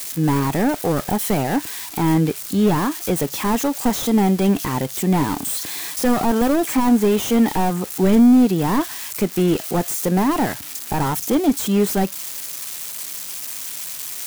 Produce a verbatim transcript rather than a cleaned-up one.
matter or affair, and ia is a casual question ending added to nouns. So a little translation of 웬일이야 could be what's the matter, but often it's used like